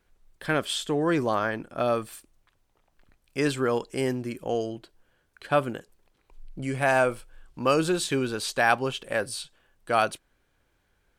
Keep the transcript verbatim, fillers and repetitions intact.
kind of storyline of Israel in the Old Covenant. You have Moses, who is established as God's